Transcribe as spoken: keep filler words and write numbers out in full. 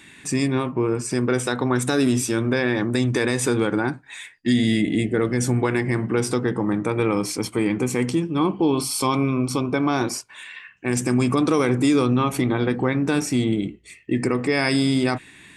Sí, no, pues siempre está como esta división de, de intereses, ¿verdad? Y, y creo que es un buen ejemplo esto que comentas de los expedientes X, ¿no? Pues son, son temas este, muy controvertidos, ¿no? A final de cuentas, y, y creo que hay